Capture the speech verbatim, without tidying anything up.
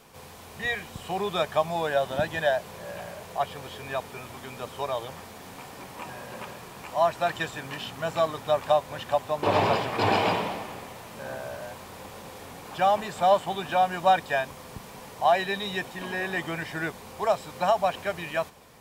Bir soru da kamuoyu adına gene e, açılışını yaptığınız bugün de soralım. E, ağaçlar kesilmiş, mezarlıklar kalkmış, kaptanlara taşınmış. E, cami, sağa solu cami varken ailenin yetkilileriyle görüşülüp burası daha başka bir yat